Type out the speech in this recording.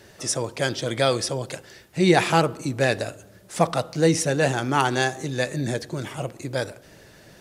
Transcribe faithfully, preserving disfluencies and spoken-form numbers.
سواء كان شرقاوي سواء كان، هي حرب إبادة فقط، ليس لها معنى إلا أنها تكون حرب إبادة.